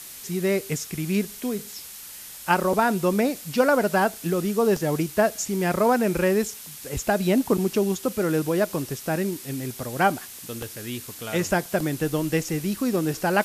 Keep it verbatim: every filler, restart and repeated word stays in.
así de escribir tweets arrobándome. Yo la verdad lo digo desde ahorita, si me arroban en redes está bien, con mucho gusto, pero les voy a contestar en, en el programa. Donde se dijo, claro. Exactamente, donde se dijo y donde está la